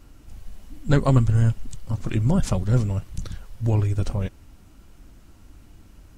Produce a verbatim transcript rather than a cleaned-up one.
No, I remember now. I've put it in my folder, haven't I? Wally the Tiger.